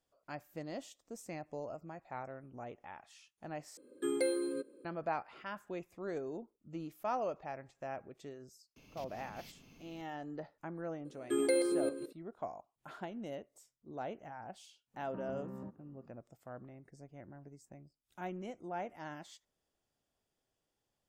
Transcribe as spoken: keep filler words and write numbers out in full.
I finished the sample of my pattern Light Ash, and I, I'm about halfway through the follow-up pattern to that, which is called Ash, and I'm really enjoying it. So if you recall, I knit Light Ash out of, I'm looking up the farm name because I can't remember these things. I knit Light Ash